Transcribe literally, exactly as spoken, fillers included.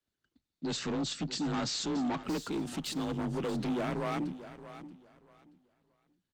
Dus voor ons fietsen gaat zo makkelijk. We fietsen al van voordat we drie jaar waren.